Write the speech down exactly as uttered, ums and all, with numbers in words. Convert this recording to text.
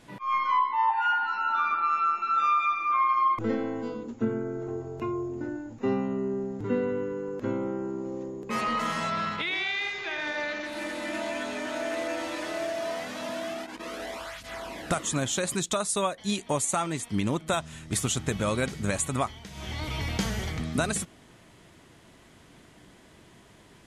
Tačno je šesnaest časova i osamnaest minuta. Vi slušate Beograd dvesta dva. Danas